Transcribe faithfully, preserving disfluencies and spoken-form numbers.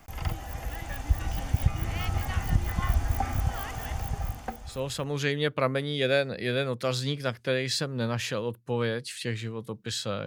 Z toho samozřejmě pramení jeden, jeden otazník, na který jsem nenašel odpověď v těch životopisech.